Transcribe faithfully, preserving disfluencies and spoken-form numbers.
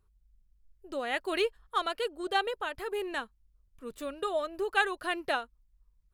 দয়া করে আমাকে গুদামে পাঠাবেন না। প্রচণ্ড অন্ধকার ওখানটা।